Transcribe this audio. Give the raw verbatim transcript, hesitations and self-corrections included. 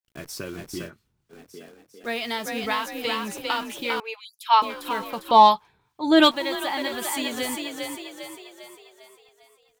at seven p.m. Right, and as right, we wrap things, things up here, we will talk for football a little bit at the end of the season.